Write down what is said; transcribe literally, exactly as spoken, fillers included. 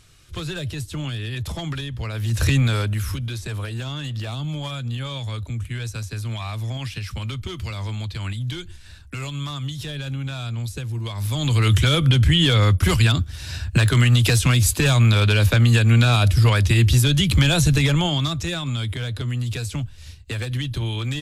Poser la question et trembler pour la vitrine du foot de Sévrien. Il y a un mois, Niort concluait sa saison à Avranches, échouant de peu pour la remontée en Ligue deux. Le lendemain, Michael Hanouna annonçait vouloir vendre le club. Depuis, euh, plus rien. La communication externe de la famille Hanouna a toujours été épisodique, mais là, c'est également en interne que la communication est réduite au nez.